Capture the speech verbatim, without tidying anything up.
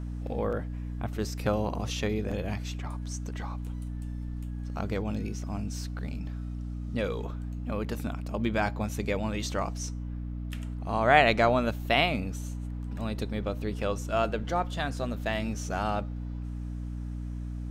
or after this kill I'll show you that it actually drops the drop. So I'll get one of these on screen. No, no it does not. I'll be back once I get one of these drops. Alright, I got one of the fangs. It only took me about three kills. Uh, the drop chance on the fangs, uh,